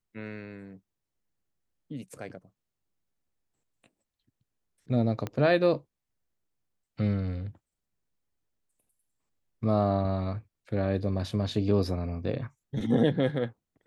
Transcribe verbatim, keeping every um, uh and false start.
うーん。いい使い方。な、なんかプライド、うん。まあ、プライドマシマシ餃子なので、